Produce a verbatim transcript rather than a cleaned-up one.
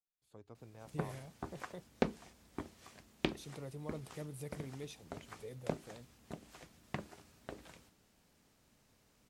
الفايتات ان هي صعبة. ياه. عشرين تلاتين مرة انت كده بتذاكر الميشن مش بتقدر، فاهم؟